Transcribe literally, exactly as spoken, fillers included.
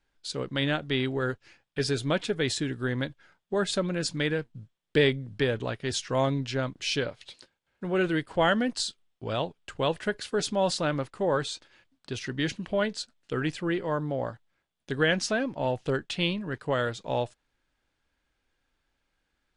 So it may not be where is as much of a suit agreement where someone has made a big bid, like a strong jump shift. And what are the requirements? Well, twelve tricks for a small slam, of course. Distribution points, thirty-three or more. The Grand Slam, all thirteen, requires all